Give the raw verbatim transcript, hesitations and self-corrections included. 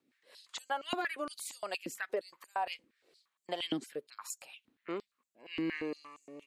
C'è una nuova rivoluzione che sta per entrare nelle nostre tasche. Mm? Mm,